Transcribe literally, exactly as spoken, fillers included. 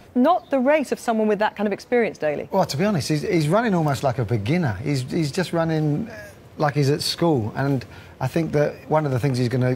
Not the rate of someone with that kind of experience, Daly. Well, to be honest, he's, he's running almost like a beginner. He's, he's just running like he's at school, and I think that one of the things he's going to